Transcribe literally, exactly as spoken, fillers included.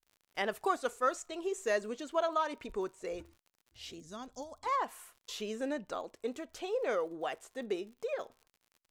And of course, the first thing he says, which is what a lot of people would say, she's on O F. She's an adult entertainer. What's the big deal?